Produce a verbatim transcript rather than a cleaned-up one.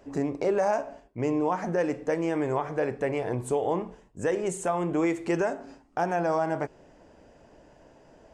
تنقلها من واحدة للتانية من واحدة للتانية and so on، زي الساوند ويف كده. انا لو انا